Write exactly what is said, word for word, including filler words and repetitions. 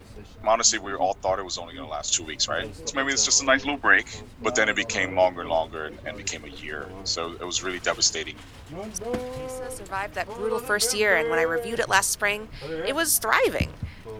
Honestly, we all thought it was only going to last two weeks, right? So maybe it's just a nice little break, but then it became longer and longer and, and became a year. So it was really devastating. Mesa survived that brutal first year, and when I reviewed it last spring, it was thriving.